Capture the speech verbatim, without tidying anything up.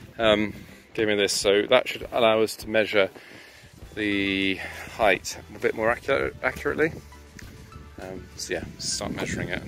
um, gave me this, so that should allow us to measure the height a bit more accurate, accurately. Um, so yeah, start measuring it.